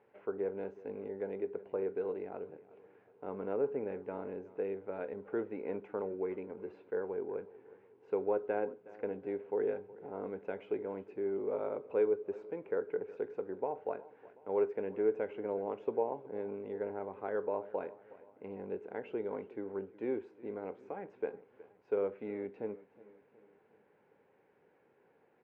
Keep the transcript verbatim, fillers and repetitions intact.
forgiveness, and you're going to get the playability out of it. Um, another thing they've done is they've uh, improved the internal weighting of this fairway wood. So what that's going to do for you, um, it's actually going to uh, play with the spin characteristics of your ball flight. Now what it's going to do, it's actually going to launch the ball, and you're going to have a higher ball flight. And it's actually going to reduce the amount of side spin. So if you tend